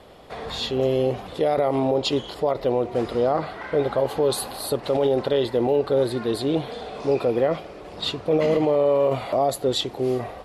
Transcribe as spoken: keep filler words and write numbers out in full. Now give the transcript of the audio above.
și chiar am muncit foarte mult pentru ea, pentru că au fost săptămâni întregi de muncă, zi de zi, muncă grea. Și până la urmă, astăzi și cu